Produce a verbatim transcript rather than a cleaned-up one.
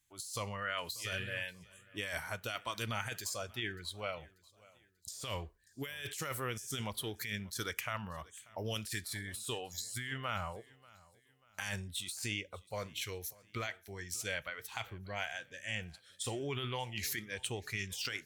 was somewhere else, yeah, and yeah. then yeah, had that. But then I had this idea as well. So where Trevor and Slim are talking to the camera, I wanted to sort of zoom out, and you see a bunch of black boys there, but it would happen right at the end. So all along, you think they're talking straight